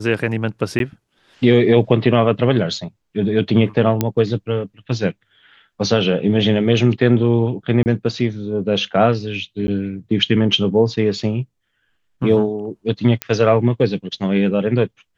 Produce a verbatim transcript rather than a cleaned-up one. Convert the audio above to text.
fazer rendimento passivo? Eu, eu continuava a trabalhar, sim. Eu, eu tinha que ter alguma coisa para, para fazer. Ou seja, imagina, mesmo tendo rendimento passivo de- das casas, de, de investimentos na bolsa e assim, Uhum. eu, eu tinha que fazer alguma coisa, porque senão eu ia dar em doido.